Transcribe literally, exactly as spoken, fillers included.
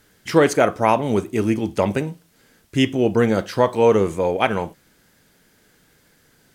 Detroit's got a problem with illegal dumping. People will bring a truckload of, oh, I don't know,